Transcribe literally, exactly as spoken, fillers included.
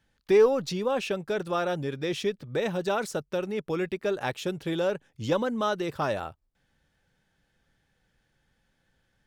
તેઓ જીવા શંકર દ્વારા નિર્દેશિત બે હજાર સત્તરની પોલિટિકલ એક્શન થ્રિલર યમનમાં દેખાયા.